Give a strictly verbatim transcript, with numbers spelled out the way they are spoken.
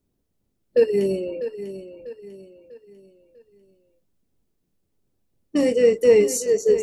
对对对对对对，是是